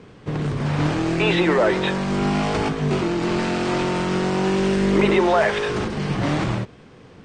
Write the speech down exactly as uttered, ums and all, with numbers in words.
Easy right. Medium left.